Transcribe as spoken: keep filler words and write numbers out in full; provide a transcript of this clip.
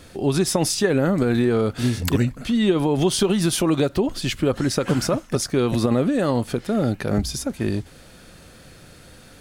aux essentiels, hein, ben les, euh, oui. et puis euh, vos, vos cerises sur le gâteau, si je peux appeler ça comme ça, parce que vous en avez hein, en fait, hein, quand même, c'est ça qui est...